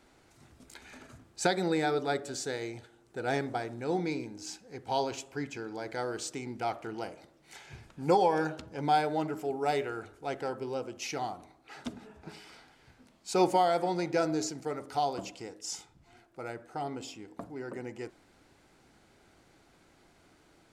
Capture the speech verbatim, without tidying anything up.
Secondly, I would like to say that I am by no means a polished preacher like our esteemed Doctor Lay, nor am I a wonderful writer like our beloved Sean. So far, I've only done this in front of college kids, but I promise you, we are going to get